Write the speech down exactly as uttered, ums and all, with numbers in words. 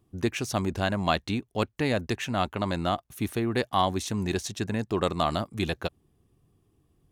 അധ്യക്ഷ സംവിധാനം മാറ്റി ഒറ്റയധ്യക്ഷനാക്കണമെന്ന ഫിഫയുടെ ആവശ്യം നിരസിച്ചതിനെ തുടർന്നാണ് വിലക്ക്.